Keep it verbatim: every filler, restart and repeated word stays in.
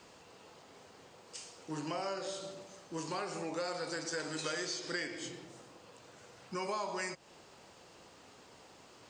Os mais, os mais vulgares até servem para esses pretos. Não vão aguentar.